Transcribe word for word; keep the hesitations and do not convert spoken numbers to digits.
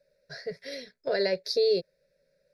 Olha, aqui.